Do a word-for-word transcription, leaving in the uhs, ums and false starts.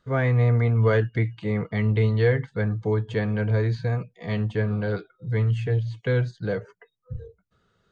Wayne meanwhile became endangered when both General Harrison and General Winchester left.